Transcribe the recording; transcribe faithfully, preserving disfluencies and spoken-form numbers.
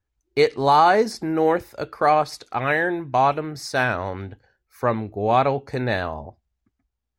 It lies north across Iron Bottom Sound from Guadalcanal.